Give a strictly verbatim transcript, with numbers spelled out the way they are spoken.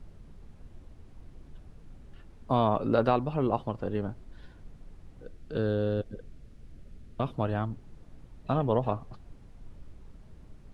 اه لا، ده على البحر الاحمر تقريبا. آه، احمر يا عم. انا بروحها.